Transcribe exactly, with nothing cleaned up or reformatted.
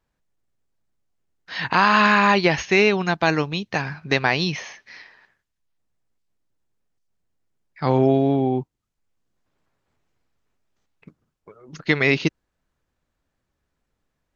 Ah, ya sé, una palomita de maíz. Oh, que me dijiste,